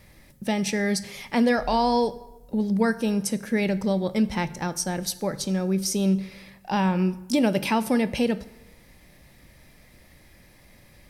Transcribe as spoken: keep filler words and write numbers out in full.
ventures, and they're all working to create a global impact outside of sports. You know, we've seen, um, you know, the California Pay to Play